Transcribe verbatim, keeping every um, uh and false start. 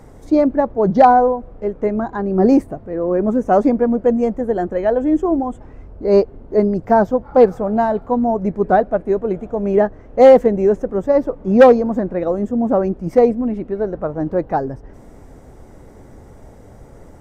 siempre apoyado el tema animalista, pero hemos estado siempre muy pendientes de la entrega de los insumos. Eh, en mi caso personal, como diputada del partido político Mira, he defendido este proceso y hoy hemos entregado insumos a veintiséis municipios del departamento de Caldas.